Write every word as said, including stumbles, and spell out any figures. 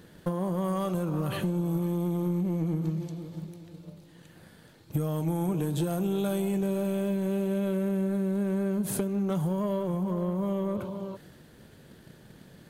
الرحيم يا مولج الليل في النهار